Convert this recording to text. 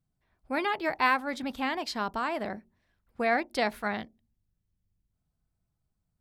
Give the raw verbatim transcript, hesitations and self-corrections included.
We're not your average mechanic shop either. We're different.